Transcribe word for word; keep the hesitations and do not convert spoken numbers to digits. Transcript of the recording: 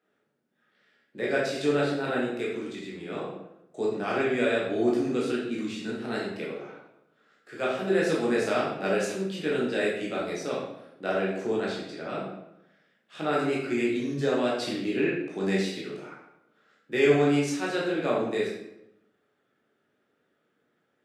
내가 지존하신 하나님께 부르짖으며 곧 나를 위하여 모든 것을 이루시는 하나님께로라. 그가 하늘에서 보내사 나를 삼키려는 자의 비방에서 나를 구원하실지라. 하나님이 그의 인자와 진리를 보내시리로다. 내 영혼이 사자들 가운데